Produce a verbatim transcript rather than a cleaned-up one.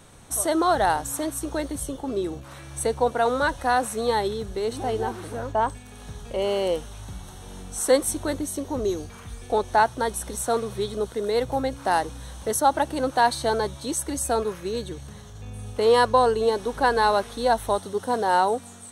Você morar cento e cinquenta e cinco mil, você comprar uma casinha aí, besta aí na rua, tá? É cento e cinquenta e cinco mil. Contato na descrição do vídeo, no primeiro comentário. Pessoal, para quem não tá achando a descrição do vídeo, tem a bolinha do canal aqui, a foto do canal.